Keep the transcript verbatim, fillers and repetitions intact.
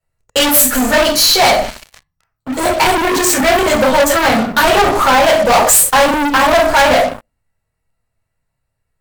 It's great shit. And you're just riveted the whole time. I don't cry at books. I I don't cry at